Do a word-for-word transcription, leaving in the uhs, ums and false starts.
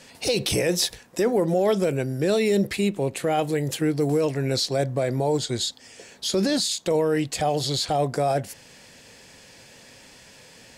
Hey kids, there were more than a million people traveling through the wilderness led by Moses. So this story tells us how God